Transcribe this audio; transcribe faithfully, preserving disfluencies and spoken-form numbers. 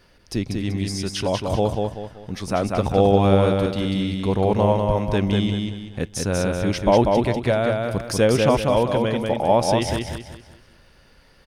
irgendwie müssen Schlag kommen. Und schlussendlich auch äh, durch die Corona-Pandemie hat es äh, viele Spaltungen gegeben, von der Gesellschaft allgemein, von Ansicht.